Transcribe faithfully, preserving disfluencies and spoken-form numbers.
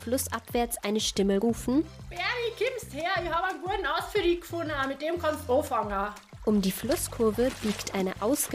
flussabwärts eine Stimme rufen. Bernie, kommst her, ich habe einen guten Ausführer gefunden, mit dem kannst du anfangen. Um die Flusskurve biegt eine ausgebaute